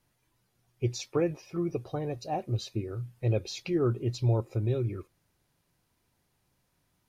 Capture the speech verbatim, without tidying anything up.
It spread through the planet's atmosphere and obscured its more familiar